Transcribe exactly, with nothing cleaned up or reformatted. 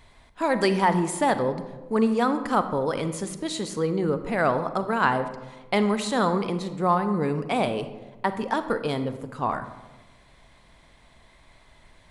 Hardly had he settled when a young couple in suspiciously new apparel arrived and were shown into drawing room A at the upper end of the car.